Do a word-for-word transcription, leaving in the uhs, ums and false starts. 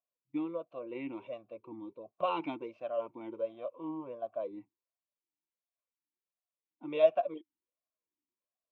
Yo lo tolero, gente como tú. Págate y cierra la puerta. Y yo, uh, en la calle. Ah, mira esta, mi-